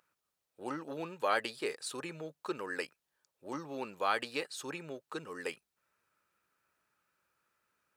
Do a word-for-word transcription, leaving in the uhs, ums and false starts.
உள்ஊன் வாடிய சுரிமூக்கு நொள்ளை உள்ஊன் வாடிய சுரிமூக்கு நொள்ளை.